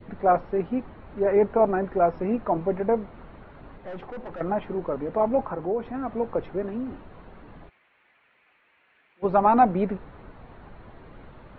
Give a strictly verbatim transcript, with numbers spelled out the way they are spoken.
Class से ही या eighth और नाइन्थ क्लास से ही कॉम्पिटिटिव एज को पकड़ना शुरू कर दिया। तो आप लोग खरगोश हैं, आप लोग कछुए नहीं हैं। वो जमाना बीत